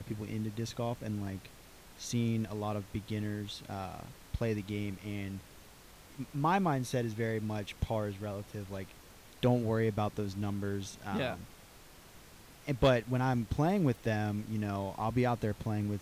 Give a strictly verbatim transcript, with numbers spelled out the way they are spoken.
people into disc golf, and like seeing a lot of beginners uh, play the game. And my mindset is very much par is relative. Like, don't worry about those numbers. Um, yeah. And, but when I'm playing with them, you know, I'll be out there playing with